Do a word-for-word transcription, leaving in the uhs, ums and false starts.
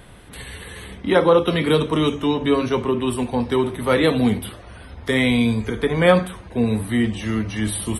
E agora eu estou migrando para o YouTube, onde eu produzo um conteúdo que varia muito. Tem entretenimento, com vídeo de